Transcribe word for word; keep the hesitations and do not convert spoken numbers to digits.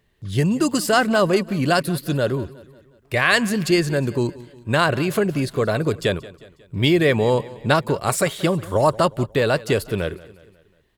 ఎందుకు సార్ నా వైపు ఇలా చూస్తున్నారు? క్యాన్సిల్ చేసినందుకు నా రిఫండ్ తీసుకోడానికి వచ్చాను, మీరేమో నాకు అసహ్యం, రోత పుట్టేలా చేస్తున్నారు.